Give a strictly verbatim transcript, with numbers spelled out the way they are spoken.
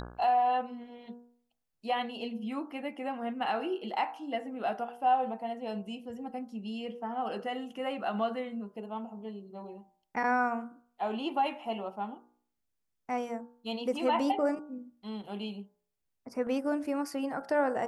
أم يعني الفيو كده كده مهم قوي، الاكل لازم يبقى تحفه، والمكان لازم يبقى نظيف، لازم مكان كبير فاهمه، والاوتيل كده يبقى مودرن وكده فاهمه، بحب الجو ده، اه. او ليه فايب حلوه فاهمه. ايوه. يعني في بتحبيه واحد. يكون امم قوليلي. بتحبيه يكون في مصريين اكتر ولا